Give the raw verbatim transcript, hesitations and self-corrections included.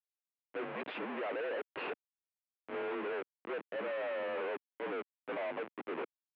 شديد عليا انا عملت كده